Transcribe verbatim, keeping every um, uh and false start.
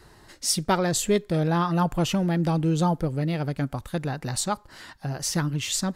Si par la suite, l'an, l'an prochain ou même dans deux ans, on peut revenir avec un portrait de la, de la sorte, euh, c'est enrichissant